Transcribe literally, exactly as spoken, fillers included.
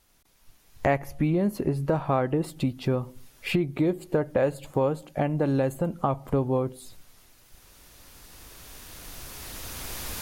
Experience is the hardest teacher. She gives the test first and the lesson afterwards.